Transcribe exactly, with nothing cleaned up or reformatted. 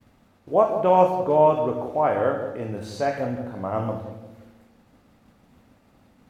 What doth God require in the second commandment?